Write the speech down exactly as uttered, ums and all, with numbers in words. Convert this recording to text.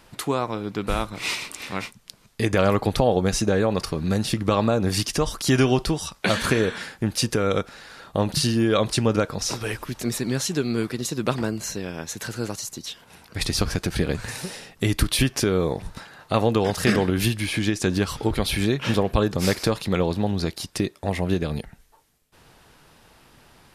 comptoir de bar. Voilà. Et derrière le comptoir, on remercie d'ailleurs notre magnifique barman Victor qui est de retour après une petite, euh, un petit, un petit mois de vacances. Oh bah écoute, mais c'est, merci de me qualifier de barman, c'est, euh, c'est très très artistique. Mais j'étais sûr que ça te plairait. Et tout de suite, euh, avant de rentrer dans le vif du sujet, c'est-à-dire aucun sujet, nous allons parler d'un acteur qui malheureusement nous a quittés en janvier dernier.